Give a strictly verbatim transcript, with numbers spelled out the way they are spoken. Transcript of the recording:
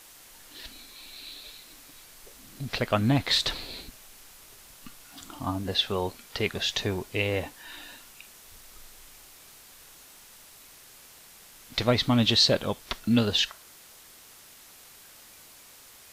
And click on next, and this will take us to a device manager setup. Another